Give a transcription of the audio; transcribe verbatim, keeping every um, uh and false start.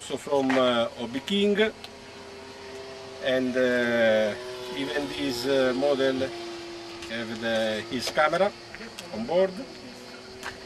So from uh, Hobby King, and uh, even this uh, model have the, his camera on board.